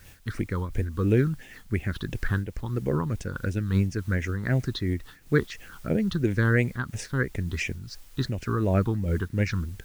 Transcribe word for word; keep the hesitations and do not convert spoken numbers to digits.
If we go up in a balloon, we have to depend upon the barometer as a means of measuring altitude, which, owing to the varying atmospheric conditions, is not a reliable mode of measurement.